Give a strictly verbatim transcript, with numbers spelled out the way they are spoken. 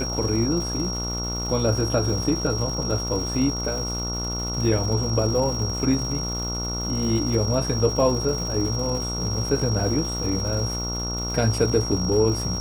recorridos, sí, con las estacioncitas, ¿no? Con las pausitas, llevamos un balón, un frisbee y, y vamos haciendo pausas. Hay unos, unos escenarios, hay unas canchas de fútbol